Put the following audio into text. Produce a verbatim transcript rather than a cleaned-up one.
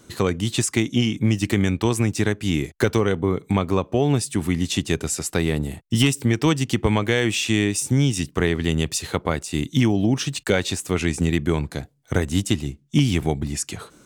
психологической и медикаментозной терапии, которая бы могла полностью вылечить это состояние. Есть методики, помогающие снизить проявление психопатии и улучшить качество жизни ребенка, родителей и его близких.